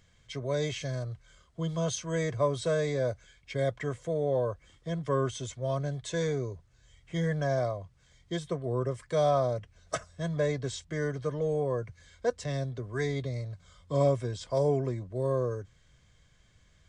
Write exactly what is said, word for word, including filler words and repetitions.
situation, we must read Hosea chapter four and verses one and two. Here now is the word of God, and may the Spirit of the Lord attend the reading of his holy word.